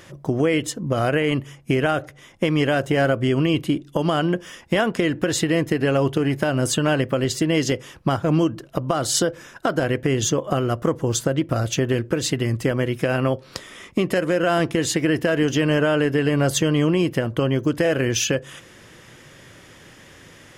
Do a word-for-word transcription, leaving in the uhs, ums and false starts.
Kuwait, Bahrain, Iraq, Emirati Arabi Uniti, Oman e anche il presidente dell'autorità nazionale palestinese Mahmoud Abbas a dare peso alla proposta di pace del presidente americano. Interverrà anche il segretario generale delle Nazioni Unite, Antonio Guterres,